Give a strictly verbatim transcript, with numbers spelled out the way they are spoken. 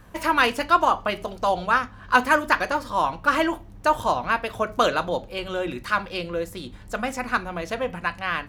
ทำไมฉันก็บอกไปตรงๆว่าเอาถ้ารู้จักกับเจ้าของก็ให้ลูกเจ้าของอะเป็นคนเปิดระบบเองเลยหรือทำเองเลยสิจะไม่ฉันทำทำไมฉันเป็นพนักงาน